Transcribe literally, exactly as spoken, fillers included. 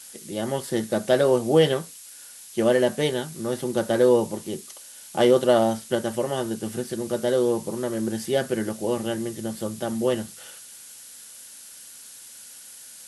digamos, el catálogo es bueno, que vale la pena, no es un catálogo porque hay otras plataformas donde te ofrecen un catálogo por una membresía, pero los juegos realmente no son tan buenos.